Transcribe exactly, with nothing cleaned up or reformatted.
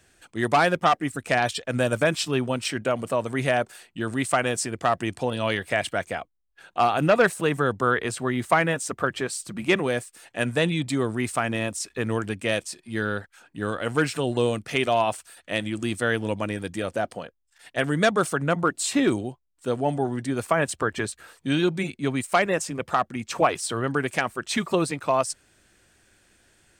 But you're buying the property for cash, and then eventually, once you're done with all the rehab, you're refinancing the property and pulling all your cash back out. Uh, another flavor of B R R R R is where you finance the purchase to begin with, and then you do a refinance in order to get your your original loan paid off, and you leave very little money in the deal at that point. And remember, for number two, the one where we do the finance purchase, you'll be you'll be financing the property twice. So remember to account for two closing costs.